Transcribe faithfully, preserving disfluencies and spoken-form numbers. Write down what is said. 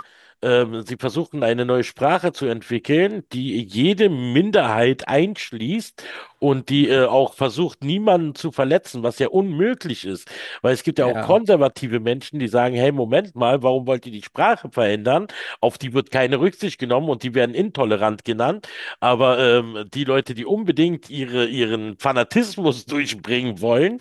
Ähm, sie versuchen eine neue Sprache zu entwickeln, die jede Minderheit einschließt und die äh, auch versucht, niemanden zu verletzen, was ja unmöglich ist. Weil es gibt ja auch Ja. konservative Menschen, die sagen, hey, Moment mal, warum wollt ihr die Sprache verändern? Auf die wird keine Rücksicht genommen und die werden intolerant genannt. Aber ähm, die Leute, die unbedingt ihre, ihren Fanatismus durchbringen wollen,